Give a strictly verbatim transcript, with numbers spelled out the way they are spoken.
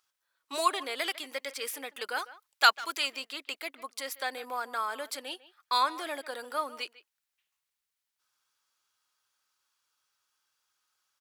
మూడు నెలల కిందట చేసినట్లుగా తప్పు తేదీకి టికెట్ బుక్ చేస్తానేమో అన్న ఆలోచనే ఆందోళనకరంగా ఉంది.